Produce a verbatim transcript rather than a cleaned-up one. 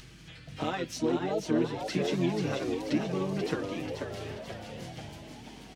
Hi, it's Slade Walters teaching you how to debone a turkey.